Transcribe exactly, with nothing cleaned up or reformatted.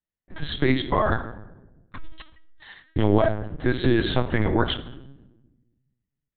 Spacebar. You know what? This is something that works